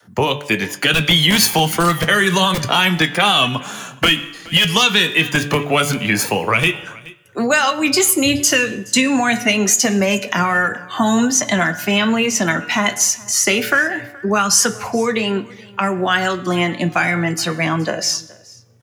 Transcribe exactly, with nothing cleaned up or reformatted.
book that it's going to be useful for a very long time to come. But you'd love it if this book wasn't useful, right? Well, we just need to do more things to make our homes and our families and our pets safer while supporting our wildland environments around us.